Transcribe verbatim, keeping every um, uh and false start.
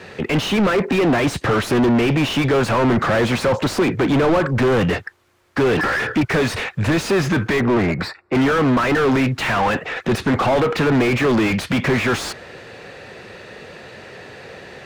And she might be a nice person, and maybe she goes home and cries herself to sleep. But you know what? Good. Good. Because this is the big leagues, and you're a minor league talent that's been called up to the major leagues because you're